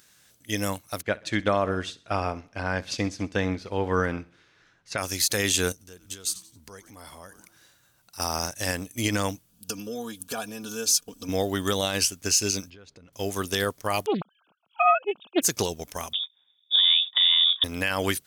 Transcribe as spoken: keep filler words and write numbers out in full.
You know, I've got two daughters, um, and I've seen some things over in Southeast Asia that just break my heart. Uh, and, you know, the more we've gotten into this, the more we realize that this isn't just an over there problem. It's a global problem. And now we've